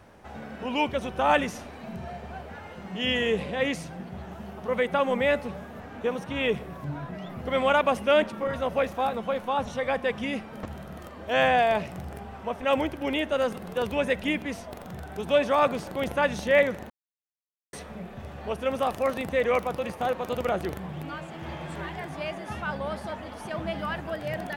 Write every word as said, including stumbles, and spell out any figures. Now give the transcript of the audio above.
o Lucas, o Thales. E é isso, aproveitar o momento, temos que comemorar bastante, pois não foi, não foi fácil chegar até aqui. É uma final muito bonita das, das duas equipes, os dois jogos com o estádio cheio. Mostramos a força do interior para todo o estado e para todo o Brasil. Nossa, várias vezes falou sobre ser o melhor goleiro da